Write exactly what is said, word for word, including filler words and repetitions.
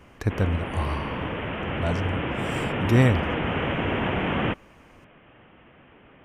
됐답니다. 아, 나중에 이게